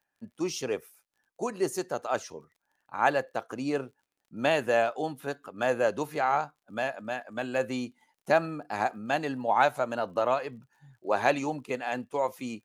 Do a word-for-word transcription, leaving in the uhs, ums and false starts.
تشرف كل ستة أشهر على التقرير ماذا أنفق، ماذا دفع، ما, ما, ما الذي تم، من المعافى من الضرائب، وهل يمكن أن تعفي